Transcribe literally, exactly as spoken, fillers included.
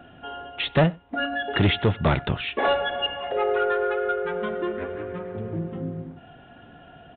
Čte Krištof Bartoš.